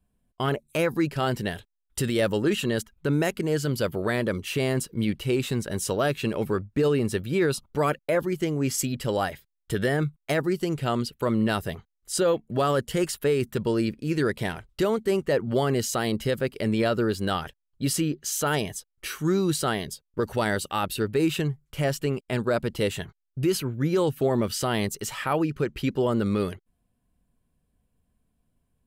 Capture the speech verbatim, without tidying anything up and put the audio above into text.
On every continent. To the evolutionist, the mechanisms of random chance, mutations, and selection over billions of years brought everything we see to life. To them, everything comes from nothing. So, while it takes faith to believe either account, don't think that one is scientific and the other is not. You see, science, true science, requires observation, testing, and repetition. This real form of science is how we put people on the moon.